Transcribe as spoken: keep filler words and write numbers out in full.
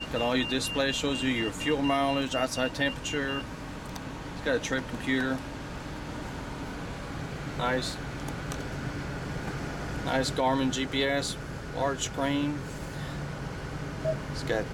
Got all your displays, shows you your fuel mileage, outside temperature. It's got a trip computer. Nice. Nice Garmin G P S, large screen. It's got